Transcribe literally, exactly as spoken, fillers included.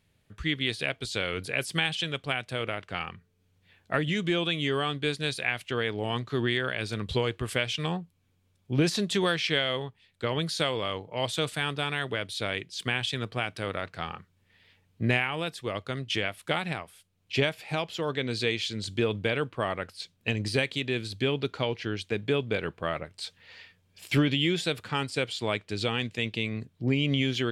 previous episodes at smashing the plateau dot com. Are you building your own business after a long career as an employed professional? Listen to our show, Going Solo, also found on our website, smashing the plateau dot com. Now let's welcome Jeff Gothelf. Jeff helps organizations build better products and executives build the cultures that build better products. Through the use of concepts like design thinking, lean user